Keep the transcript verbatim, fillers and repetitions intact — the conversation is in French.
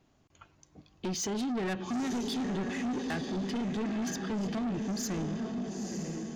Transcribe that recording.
Il s'agit de la première équipe depuis à compter deux vice-présidents du Conseil.